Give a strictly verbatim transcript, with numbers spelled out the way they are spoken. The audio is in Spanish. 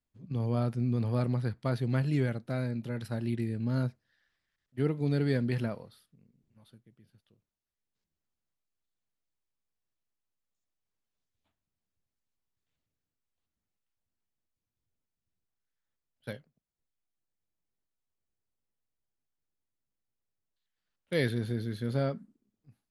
nos va a, ten- nos va a dar más espacio, más libertad de entrar, salir y demás. Yo creo que un Airbnb es la voz. No sé qué piensas tú. Sí, sí, sí, sí, sí, sí. O sea,